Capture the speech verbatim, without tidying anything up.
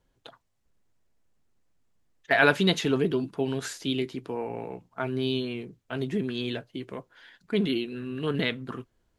Cioè, alla fine ce lo vedo un po' uno stile tipo anni, anni duemila, tipo. Quindi non è brutto.